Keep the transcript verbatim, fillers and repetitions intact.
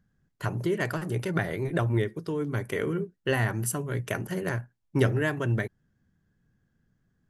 Thậm chí là có những cái bạn đồng nghiệp của tôi mà kiểu làm xong rồi cảm thấy là nhận ra mình bạn